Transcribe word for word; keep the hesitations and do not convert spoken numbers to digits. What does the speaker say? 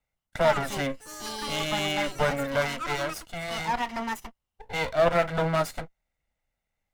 Claro, sí. Y bueno, la idea es que eh, ahorrar lo más que